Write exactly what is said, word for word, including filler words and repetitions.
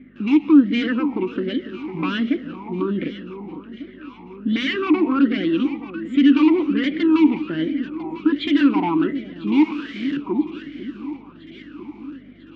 வீட்டு உபயோக குறிப்புகள் பாகம் மூன்று. மேல்வட ஊறுகாயில் சிறிதளவு விளக்கெண்ணெய் விட்டால் பூச்சிகள் வராமல் நீர் இருக்கும்.